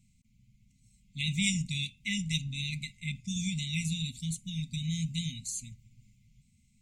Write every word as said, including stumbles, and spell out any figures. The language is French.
La ville de Helderberg est pourvue d'un réseau de transport en commun dense.